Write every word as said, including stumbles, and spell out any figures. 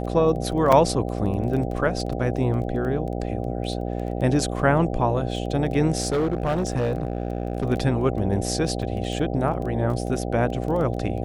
clothes were also cleaned and pressed by the imperial tailors, and his crown polished and again sewed upon his head, for the Tin Woodman insisted he should not renounce this badge of royalty